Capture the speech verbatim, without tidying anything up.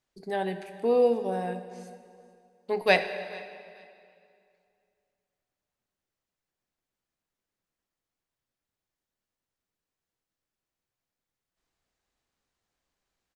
Soutenir les plus pauvres, heu, donc ouais.